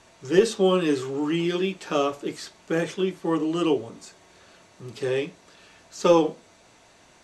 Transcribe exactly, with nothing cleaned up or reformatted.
This one is really tough, especially for the little ones. Okay, so